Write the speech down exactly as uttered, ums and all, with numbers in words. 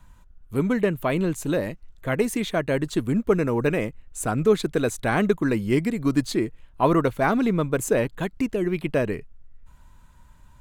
Wimbledon ஃபைனல்ஸ்ல கடைசி shot அடிச்சு win பண்ணுன உடனே சந்தோஷத்துல ஸ்டாண்டுக்குள்ள எகிறி குதிச்சு அவரோட ஃபேமிலி மெம்பர்ஸ கட்டி தழுவிக்கிட்டாரு.